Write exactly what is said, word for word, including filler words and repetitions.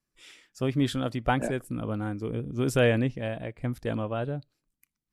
soll ich mich schon auf die Bank ja. setzen? Aber nein, so, so ist er ja nicht. Er, er kämpft ja immer weiter.